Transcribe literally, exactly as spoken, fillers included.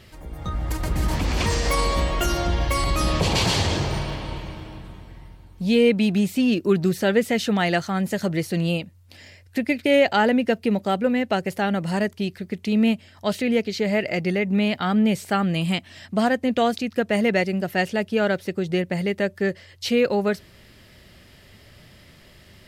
ये BBC Urdu service है। शुमाइला खान से खबरें सुनिए। क्रिकेट के आलमी कप के मुकाबलों में पाकिस्तान और भारत की क्रिकेट टीमें ऑस्ट्रेलिया के शहर एडिलेड में आमने सामने हैं। भारत ने टॉस जीतकर पहले बैटिंग का फैसला किया और अब से कुछ देर पहले तक छह ओवर